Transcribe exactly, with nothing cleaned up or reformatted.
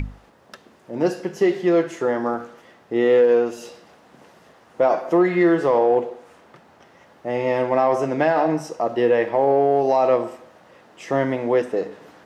And this particular trimmer is about three years old. And when I was in the mountains, I did a whole lot of trimming with it.